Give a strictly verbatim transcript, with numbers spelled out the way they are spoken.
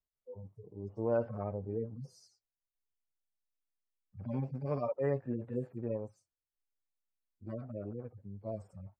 وسواقة العربيات بس. انت ممكن تاخد عربية تلف بيها بس. لا، العربية كانت ممتعة الصراحة.